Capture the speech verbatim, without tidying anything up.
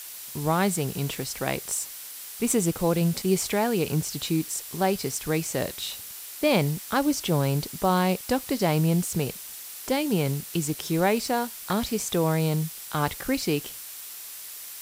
rising interest rates. This is according to the Australia Institute's latest research. Then I was joined by Doctor Damien Smith. Damien is a curator, art historian, art critic,